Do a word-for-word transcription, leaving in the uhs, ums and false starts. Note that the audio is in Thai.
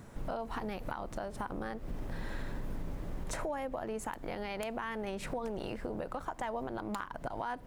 เออแผนกเราจะสามารถช่วยบริษัทยังไงได้บ้างในช่วงนี้คือเบลก็เข้าใจว่ามันลำบากแต่ว่า